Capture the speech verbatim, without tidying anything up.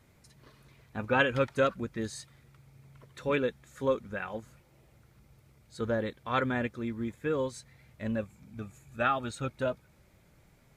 I've got it hooked up with this toilet float valve so that it automatically refills, and the, the valve is hooked up